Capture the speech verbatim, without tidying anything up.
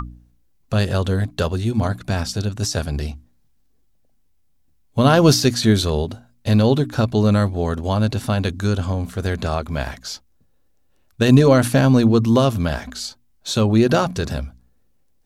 by Elder W. Mark Bassett of the seventy. When I was six years old, an older couple in our ward wanted to find a good home for their dog Max. They knew our family would love Max, so we adopted him.